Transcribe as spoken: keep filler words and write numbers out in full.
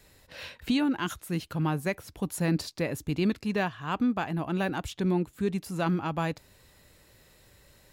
vierundachtzig Komma sechs Prozent der S P D-Mitglieder haben bei einer Online-Abstimmung für die Zusammenarbeit